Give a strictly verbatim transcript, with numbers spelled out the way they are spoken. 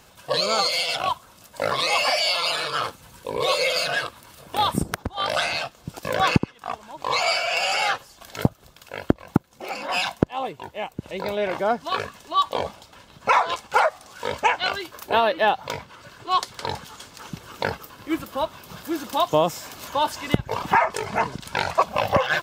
Ellie, yeah, you can let her go. Look, look. Ellie, Ellie, yeah. Look. Who's the pop? Who's the pop? Boss. Boss, get out.